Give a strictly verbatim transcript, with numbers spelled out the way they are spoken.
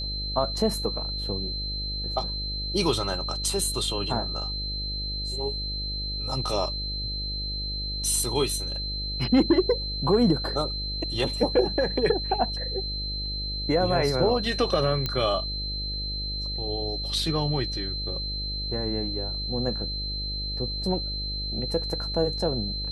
あ、チェスとか将棋ですあ、ね。囲碁じゃないのか。チェスと将棋はい。なんだ。なんか、すごいっすね。語彙力。なん、いや、いや、やばい、今の。将棋とかなんか、こう、腰が重いというか、いやいやいや、もうなんか、どっちもめちゃくちゃ語れちゃうんだ